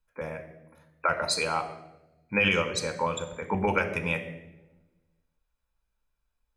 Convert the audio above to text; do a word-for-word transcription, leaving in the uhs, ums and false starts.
takaisin ja neliöllisiä konsepteja, kun Bugatti miettii